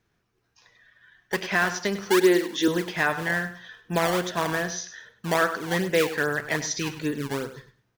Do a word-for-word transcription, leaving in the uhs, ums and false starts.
The cast included Julie Kavner, Marlo Thomas, Mark Linn-Baker, and Steve Guttenberg.